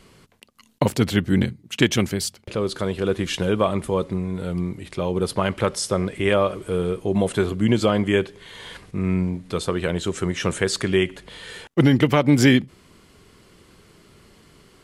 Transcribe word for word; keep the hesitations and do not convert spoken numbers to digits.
Auf der Tribüne. Steht schon fest. Ich glaube, das kann ich relativ schnell beantworten. Ich glaube, dass mein Platz dann eher äh, oben auf der Tribüne sein wird. Das habe ich eigentlich so für mich schon festgelegt. Und den Club hatten Sie